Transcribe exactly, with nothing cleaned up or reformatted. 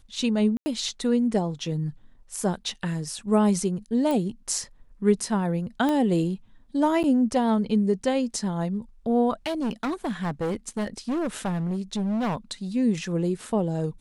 she may wish to indulge in, such as rising late, retiring early, lying down in the daytime, or any other habit that your family do not usually follow.